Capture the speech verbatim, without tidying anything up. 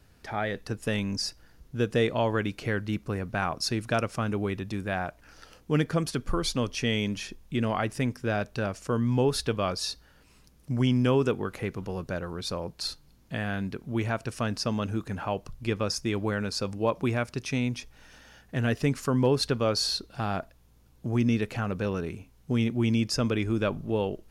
tie it to things that they already care deeply about. So you've got to find a way to do that. When it comes to personal change, you know, I think that uh, for most of us, we know that we're capable of better results, and we have to find someone who can help give us the awareness of what we have to change. And I think for most of us, uh, we need accountability. We we need somebody who that will